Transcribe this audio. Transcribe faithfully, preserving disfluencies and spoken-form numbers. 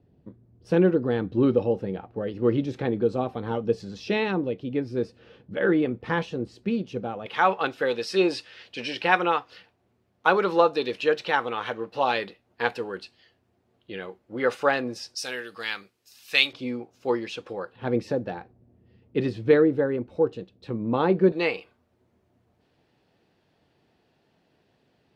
Senator Graham blew the whole thing up, right? Where he just kind of goes off on how this is a sham. Like, he gives this very impassioned speech about like how unfair this is to Judge Kavanaugh. I would have loved it if Judge Kavanaugh had replied afterwards, you know, we are friends, Senator Graham. Thank you for your support. Having said that, it is very, very important to my good name